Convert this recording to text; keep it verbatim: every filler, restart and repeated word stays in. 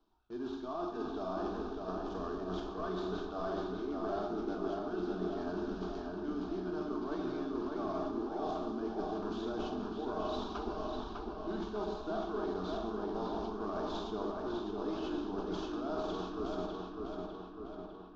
It is God that died, that died, sorry, it is Christ that died and came after that was risen again, and who is even at the right hand of God, who also maketh intercession for us. Who shall separate us from the love of Christ? Shall tribulation or distress or persecution?